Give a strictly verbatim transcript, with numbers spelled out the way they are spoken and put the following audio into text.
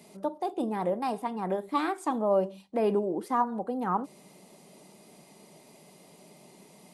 Túc tích từ nhà đứa này sang nhà đứa khác, xong rồi đầy đủ xong một cái nhóm